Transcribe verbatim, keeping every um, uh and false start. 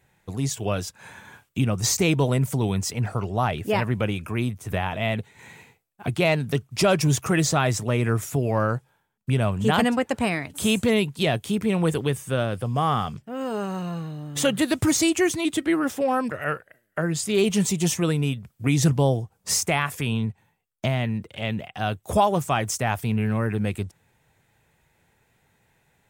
at least was, you know, the stable influence in her life. Yeah. And everybody agreed to that. And again, the judge was criticized later for, you know, keeping not, him with the parents. Keeping, yeah, keeping him with with the, the mom. Oh. So did the procedures need to be reformed, or, or does the agency just really need reasonable staffing and and uh, qualified staffing in order to make it?